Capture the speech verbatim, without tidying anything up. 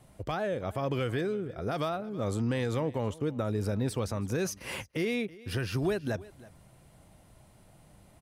Mon père, à Fabreville, à Laval, dans une maison construite dans les années soixante-dix, et je jouais de la